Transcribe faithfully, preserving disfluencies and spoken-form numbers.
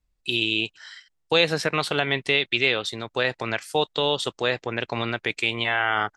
Y puedes hacer no solamente videos, sino puedes poner fotos o puedes poner como una pequeña